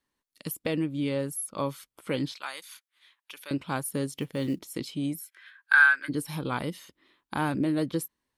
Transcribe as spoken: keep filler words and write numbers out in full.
a span of years of French life, different classes, different cities, um, and just her life. Um, and I just